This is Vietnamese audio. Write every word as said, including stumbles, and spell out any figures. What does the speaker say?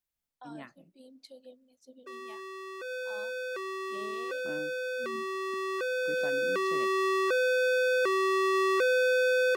Ờ, nhạc xem phim, chơi game, nghe xem phim, nghe nhạc. Ờ, thế à, ừ. Quy toàn những trẻ.